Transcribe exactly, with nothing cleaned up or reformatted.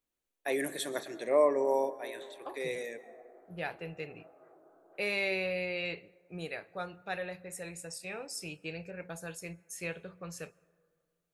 Hay unos que son gastroenterólogos, hay otros Ok, que... ya te entendí. Eh, mira, cuan- para la especialización, sí, tienen que repasar cien- ciertos conceptos